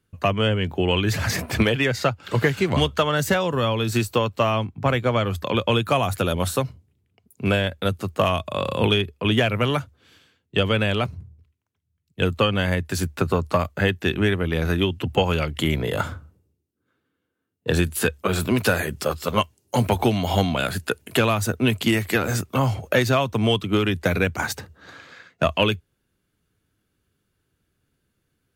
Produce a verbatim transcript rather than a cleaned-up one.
tai myöhemmin kuulua lisää sitten mediassa. Okei, okay, kiva. Mutta tämmöinen seurue oli siis tota, pari kaverusta oli, oli kalastelemassa. Ne, ne tota, oli, oli järvellä ja veneellä. Ja toinen heitti sitten tota, heitti virveliä ja se juuttu pohjaan kiinni. Ja, ja sitten se oli se, että mitä heittää, että no onpa kumma homma. Ja sitten kelaa se nyki ja kelaa, no ei se auta muuta kuin yrittää repästä. Ja oli